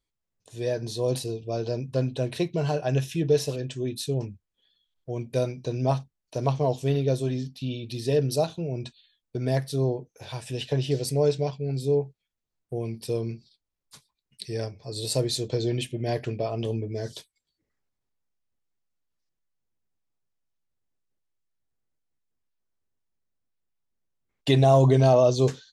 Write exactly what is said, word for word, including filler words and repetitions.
werden sollte, weil dann, dann, dann kriegt man halt eine viel bessere Intuition. Und dann, dann macht, dann macht man auch weniger so die, die, dieselben Sachen und bemerkt so, ja, vielleicht kann ich hier was Neues machen und so. Und ähm, ja, also das habe ich so persönlich bemerkt und bei anderen bemerkt. Genau, genau. Also